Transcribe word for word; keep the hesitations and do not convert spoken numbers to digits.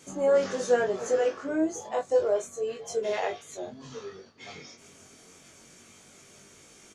It's nearly deserted, so they cruised effortlessly to their exit.